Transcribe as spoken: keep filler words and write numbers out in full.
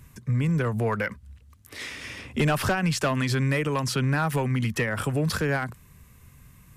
minder worden. In Afghanistan is een Nederlandse NAVO-militair gewond geraakt